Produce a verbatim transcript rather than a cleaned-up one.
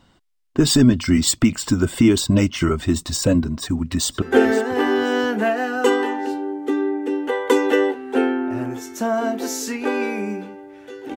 This imagery speaks to the fierce nature of his descendants who would display. And it's time to see the